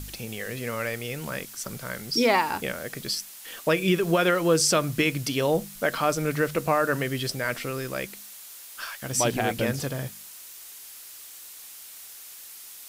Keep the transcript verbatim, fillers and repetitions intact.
fifteen years, you know what I mean? Like sometimes, yeah, you know, it could just like either whether it was some big deal that caused them to drift apart, or maybe just naturally like, I gotta see Life you happens. again today.